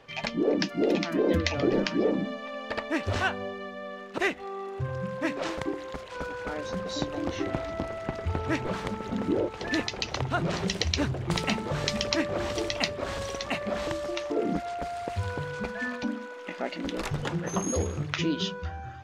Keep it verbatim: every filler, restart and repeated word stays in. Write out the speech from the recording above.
Alright, there we go. Fires the slingshot. If I can get it on the door, jeez.